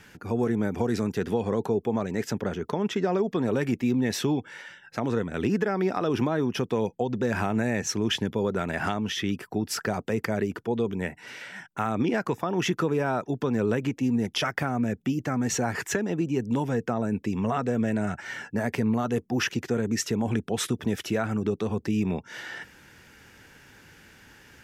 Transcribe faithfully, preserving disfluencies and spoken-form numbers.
hovoríme v horizonte dvoch rokov, pomaly nechcem povedať, že končiť, ale úplne legitímne sú samozrejme lídrami, ale už majú čo to odbehané, slušne povedané, Hamšík, Kucka, Pekarík, podobne. A my ako fanúšikovia úplne legitímne čakáme, pýtame sa, chceme vidieť nové talenty, mladé mená, nejaké mladé pušky, ktoré by ste mohli postupne vtiahnuť do toho tímu.